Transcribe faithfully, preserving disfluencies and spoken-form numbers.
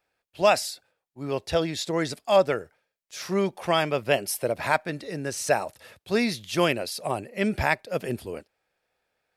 Plus, we will tell you stories of other true crime events that have happened in the South. Please join us on Impact of Influence.